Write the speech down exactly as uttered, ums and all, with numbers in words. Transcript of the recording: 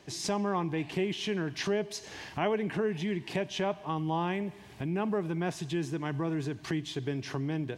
summer on vacation or trips, I would encourage you to catch up online. A number of the messages that my brothers have preached have been tremendous.